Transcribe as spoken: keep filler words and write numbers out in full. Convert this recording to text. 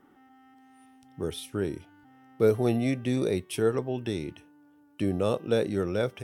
Verse three, but when you do a charitable deed, do not let your left